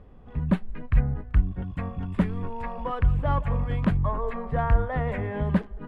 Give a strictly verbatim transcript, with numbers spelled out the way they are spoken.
Too much suffering on Jah land.